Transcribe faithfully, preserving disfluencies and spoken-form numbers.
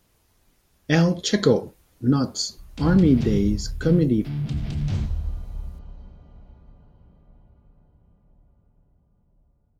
El Checo Nott's Army Days comedy